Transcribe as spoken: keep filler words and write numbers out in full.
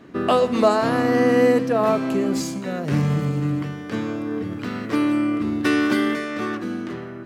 of my darkest night.